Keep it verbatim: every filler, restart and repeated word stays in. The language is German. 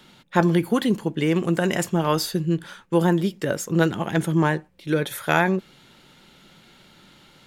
haben ein Recruiting-Problem und dann erstmal rausfinden, woran liegt das? Und dann auch einfach mal die Leute fragen.